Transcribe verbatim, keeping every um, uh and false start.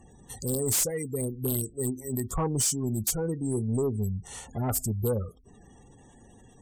And they say that they, they, they promise you an eternity of living after death.